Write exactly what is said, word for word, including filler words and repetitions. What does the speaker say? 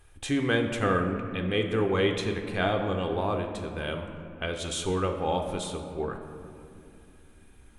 Two men turned and made their way to the cabin allotted to them as a sort of office of work.